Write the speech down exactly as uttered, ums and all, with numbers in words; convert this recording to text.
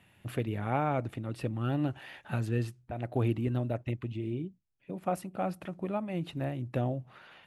um feriado, final de semana, às vezes tá na correria, não dá tempo de ir, eu faço em casa tranquilamente, né? Então,